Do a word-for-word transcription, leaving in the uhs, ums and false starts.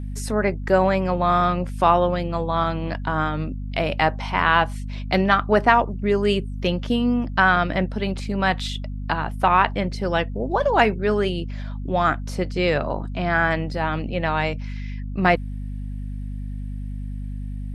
sort of going along, following along um, a, a path and not without really thinking um, and putting too much uh, thought into like, well, what do I really want to do? And, um, you know, I, my